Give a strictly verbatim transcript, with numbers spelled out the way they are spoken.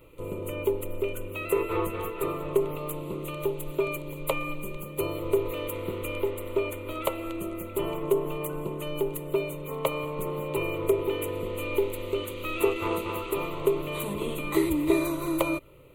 Honey, I know